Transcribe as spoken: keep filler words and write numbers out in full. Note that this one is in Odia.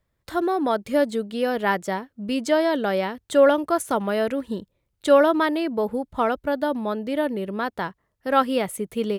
ପ୍ରଥମ ମଧ୍ୟଯୁଗୀୟ ରାଜା ବିଜୟଲୟା ଚୋଳଙ୍କ ସମୟରୁ ହିଁ ଚୋଳମାନେ ବହୁ ଫଳପ୍ରଦ ମନ୍ଦିର ନିର୍ମାତା ରହିଆସିଥିଲେ ।